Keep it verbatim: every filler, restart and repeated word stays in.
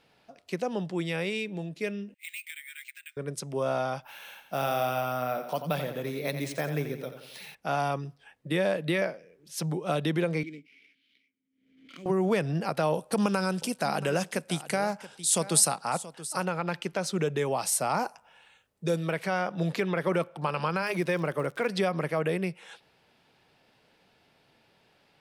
kita mempunyai mungkin ini gara-gara kita dengerin sebuah uh, khotbah ya dari Andy Stanley gitu. Um, dia dia sebu, uh, dia bilang kayak gini. Our win atau kemenangan kita adalah ketika suatu saat anak-anak kita sudah dewasa dan mereka mungkin mereka udah kemana-mana gitu ya, mereka udah kerja, mereka udah ini.